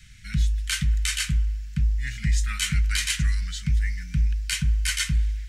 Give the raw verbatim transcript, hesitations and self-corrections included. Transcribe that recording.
Usually start with a bass drum or something and